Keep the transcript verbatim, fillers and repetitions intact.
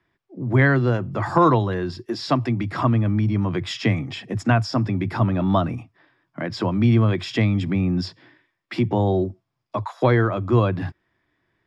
where the, the hurdle is, is something becoming a medium of exchange. It's not something becoming a money. All right. So a medium of exchange means people acquire a good